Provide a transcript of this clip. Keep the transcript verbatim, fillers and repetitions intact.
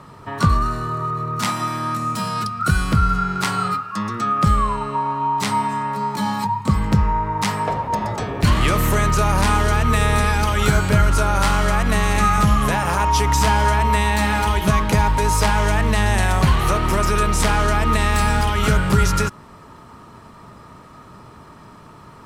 Your friends are high right now, your parents are high right now, that hot chick's high right now, that cop is high right now, the president's high right now, your priest is